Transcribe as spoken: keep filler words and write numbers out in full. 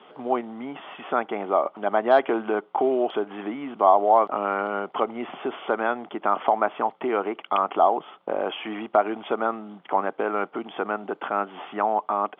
mois et demi, six cent quinze heures. De la manière que le cours se divise, il va y avoir un premier six semaines qui est en formation théorique en classe, euh, suivi par une semaine qu'on appelle un peu une semaine de transition entre